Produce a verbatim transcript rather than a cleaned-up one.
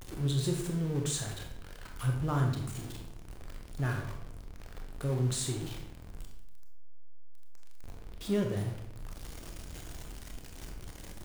It was as if the Lord said, I blinded thee. Now, go and see. Here then